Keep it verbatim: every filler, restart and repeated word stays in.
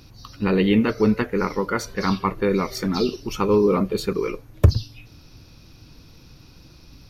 La leyenda cuenta que las rocas eran parte del arsenal usado durante ese duelo.